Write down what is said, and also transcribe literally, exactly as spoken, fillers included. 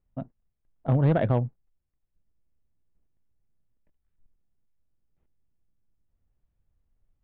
Ông có thấy vậy không?